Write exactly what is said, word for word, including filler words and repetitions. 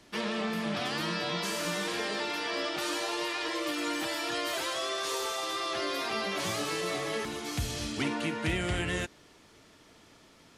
We keep hearing it.